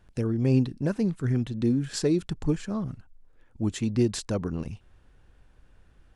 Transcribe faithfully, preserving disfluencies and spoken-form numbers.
There remained nothing for him to do save to push on, which he did stubbornly.